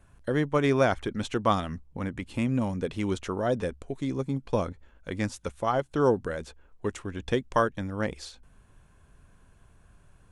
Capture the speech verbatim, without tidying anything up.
Everybody laughed at Mister Bonham when it became known that he was to ride that poky-looking plug against the five thoroughbreds which were to take part in the race.